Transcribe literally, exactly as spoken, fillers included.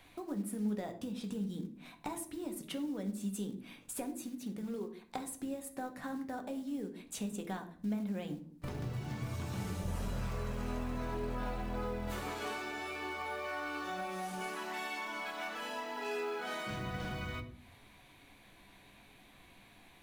中文字幕的电视电影 S B S 中文集锦，详情请登录 s b s dot com dot a u 前斜杠 mentoring。